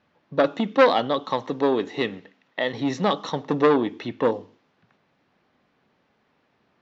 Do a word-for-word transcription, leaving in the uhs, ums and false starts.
But people are not comfortable with him, and he's not comfortable with people.